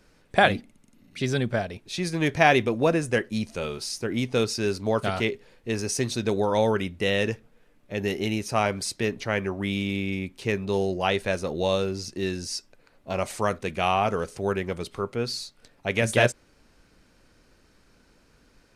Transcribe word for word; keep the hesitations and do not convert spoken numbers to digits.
Patty. And, she's the new Patty. She's the new Patty, but what is their ethos? Their ethos is mortification, uh, is essentially that we're already dead, and that any time spent trying to rekindle life as it was is an affront to God or a thwarting of his purpose. I guess, I guess that's...